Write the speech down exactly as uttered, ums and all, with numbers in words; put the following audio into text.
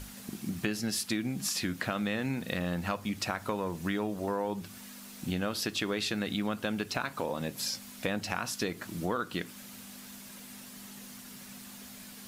business students who come in and help you tackle a real world, you know, situation that you want them to tackle. And it's fantastic work. It,